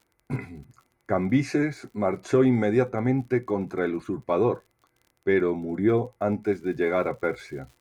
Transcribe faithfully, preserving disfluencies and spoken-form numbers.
Cambises marchó inmediatamente contra el usurpador, pero murió antes de llegar a Persia.